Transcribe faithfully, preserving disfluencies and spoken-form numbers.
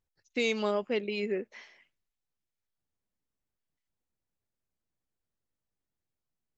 Sí, modo felices.